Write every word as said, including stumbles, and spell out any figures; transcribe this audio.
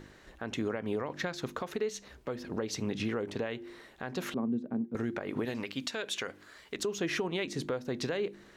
and to Remy Rochas of Cofidis, both racing the Giro today, and to Flanders and Roubaix winner Niki Terpstra. It's also Sean Yates' birthday today,